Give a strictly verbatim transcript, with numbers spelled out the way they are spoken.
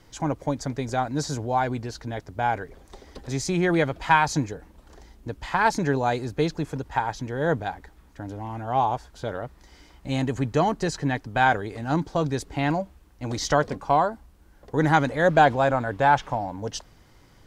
Just want to point some things out, and this is why we disconnect the battery. As you see here, we have a passenger. The passenger light is basically for the passenger airbag. Turns it on or off, et cetera. And if we don't disconnect the battery and unplug this panel and we start the car, we're going to have an airbag light on our dash column, which